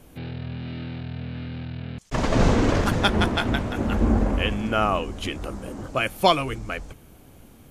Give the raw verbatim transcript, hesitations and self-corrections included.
And now, gentlemen, by following my